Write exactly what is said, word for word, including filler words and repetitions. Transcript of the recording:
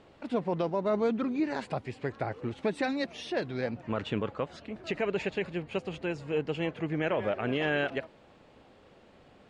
Bardzo podoba, bo ja byłem drugi raz na tym spektaklu. Specjalnie przyszedłem. Marcin Borkowski. Ciekawe doświadczenie, chociażby przez to, że to jest wydarzenie trójwymiarowe, a nie jak